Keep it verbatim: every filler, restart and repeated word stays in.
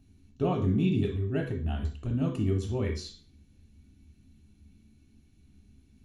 Dog immediately recognized Pinocchio's voice.